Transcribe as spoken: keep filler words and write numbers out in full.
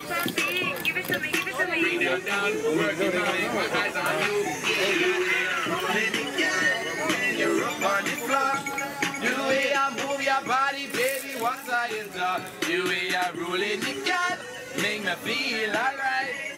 Give it to me, give it to me. Working on it, my eyes on you. Baby girl, when you're up on the floor, the way I move your body, baby, what I adore. The way I roll in the car, make me feel alright.